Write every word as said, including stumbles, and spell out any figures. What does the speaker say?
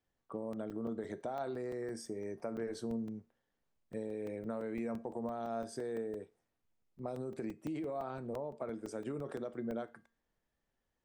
con algunos vegetales, eh, tal vez un, eh, una bebida un poco más, eh, más nutritiva, ¿no? Para el desayuno, que es la primera